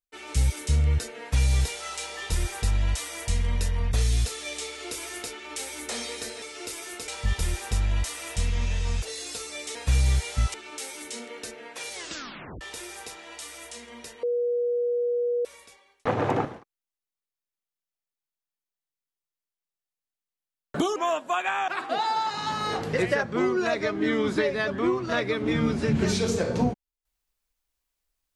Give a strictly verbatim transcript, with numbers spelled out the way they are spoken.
It's that bootlegger music, that bootlegger music. It's just that boot.